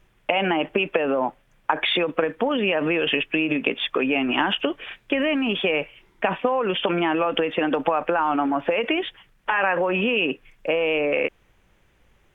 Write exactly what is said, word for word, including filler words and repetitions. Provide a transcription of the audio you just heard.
ένα επίπεδο αξιοπρεπούς διαβίωσης του ίδιου και της οικογένειάς του και δεν είχε καθόλου στο μυαλό του, έτσι να το πω απλά ο νομοθέτης, παραγωγή ε,